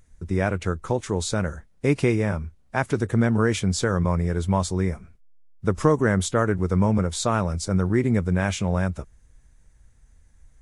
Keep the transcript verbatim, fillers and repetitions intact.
at the Ataturk Cultural Center, A K M, after the commemoration ceremony at his mausoleum. The program started with a moment of silence and the reading of the national anthem.